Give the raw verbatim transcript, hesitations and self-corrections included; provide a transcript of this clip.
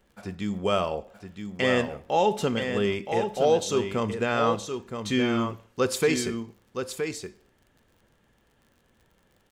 to do well, to do well. And ultimately, and ultimately it also comes it down also comes to, down let's face to, it, let's face it,